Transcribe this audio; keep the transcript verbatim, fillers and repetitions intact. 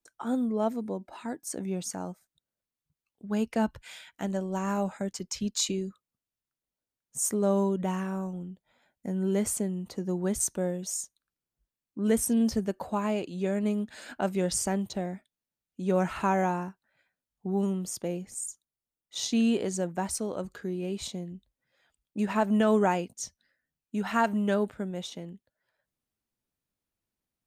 unlovable parts of yourself. Wake up and allow her to teach you. Slow down and listen to the whispers. Listen to the quiet yearning of your center, your hara, womb space. She is a vessel of creation. You have no right. You have no permission.